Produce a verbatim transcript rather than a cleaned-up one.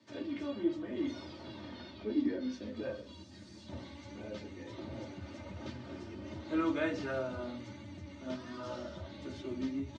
Why you call me mate? Why do you ever say that? That's okay. Hello guys, uh, I'm uh, just so busy.